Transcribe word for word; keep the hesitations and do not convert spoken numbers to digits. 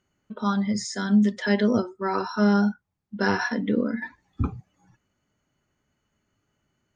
upon his son the title of Raja Bahadur.